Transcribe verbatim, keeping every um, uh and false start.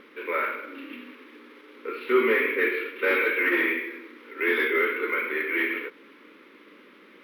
Assuming it's then agreed, really to implement the agreement.